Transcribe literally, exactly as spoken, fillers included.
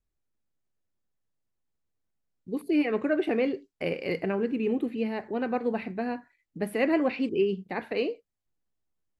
بصي، هي مكرونه بشاميل، آه، آه، انا اولادي بيموتوا فيها وانا برضو بحبها. بس عيبها الوحيد ايه، انت عارفه ايه؟